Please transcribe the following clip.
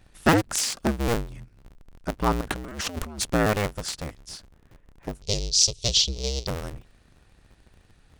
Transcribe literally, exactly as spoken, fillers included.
Facts of union upon the commercial prosperity of the states have been sufficiently delineated.